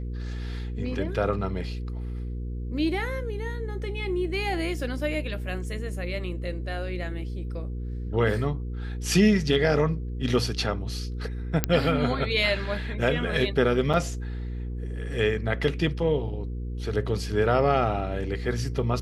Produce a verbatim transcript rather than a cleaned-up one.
intentaron mira. a México. Mirá, mirá, no tenía ni idea de eso. No sabía que los franceses habían intentado ir a México. Bueno, sí llegaron y los echamos. Muy bien, muy bien. Eh, pero además, eh, en aquel tiempo se le consideraba el ejército más